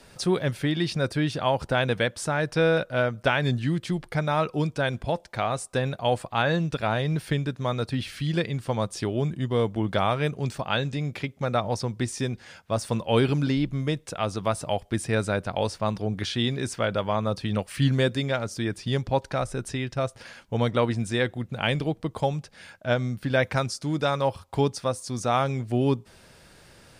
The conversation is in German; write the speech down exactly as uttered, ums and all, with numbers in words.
Dazu empfehle ich natürlich auch deine Webseite, äh, deinen YouTube-Kanal und deinen Podcast, denn auf allen dreien findet man natürlich viele Informationen über Bulgarien und vor allen Dingen kriegt man da auch so ein bisschen was von eurem Leben mit, also was auch bisher seit der Auswanderung geschehen ist, weil da waren natürlich noch viel mehr Dinge, als du jetzt hier im Podcast erzählt hast, wo man, glaube ich, einen sehr guten Eindruck bekommt. Ähm, vielleicht kannst du da noch kurz was zu sagen, wo